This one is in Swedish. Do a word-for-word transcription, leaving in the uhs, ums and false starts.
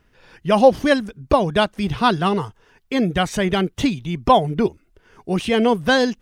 Jag har själv badat vid hallarna ända sedan tidig barndom och känner väl